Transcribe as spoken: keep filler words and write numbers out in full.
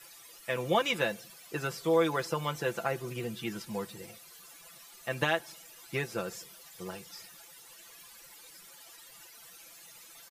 And one event is a story where someone says, I believe in Jesus more today. And that gives us light.